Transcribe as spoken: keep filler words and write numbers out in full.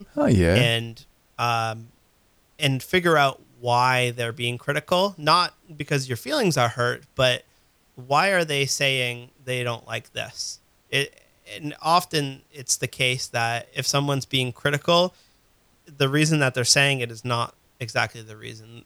Oh yeah. And um, and figure out why they're being critical, not because your feelings are hurt, but why are they saying they don't like this? It and often it's the case that if someone's being critical, the reason that they're saying it is not exactly the reason.